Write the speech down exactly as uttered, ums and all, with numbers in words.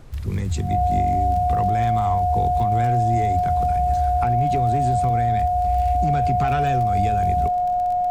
Tu neće biti problema oko konverzije i tako dalje. Ali mi ćemo za izvjesno vreme imati paralelno jedan i drugi.